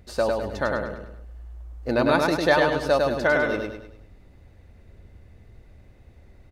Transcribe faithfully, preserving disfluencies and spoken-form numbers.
self internally. And when I say challenge yourself internally,